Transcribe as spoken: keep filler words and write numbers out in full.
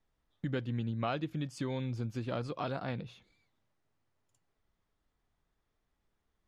Über die Minimaldefinition sind sich also alle einig.